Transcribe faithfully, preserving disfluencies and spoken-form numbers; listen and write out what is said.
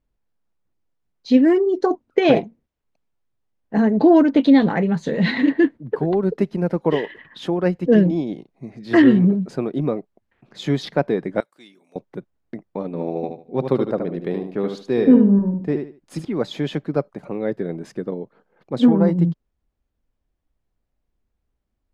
自分にとっはい。て、あ、ゴール的なのあります？ゴール的なところ、将来うん。的に自分、その今、修士課程で学位を持って、あの、を取るために勉強しうて、ん。で、次は就職だって考えてるんですけど、まあ、う将来的ん。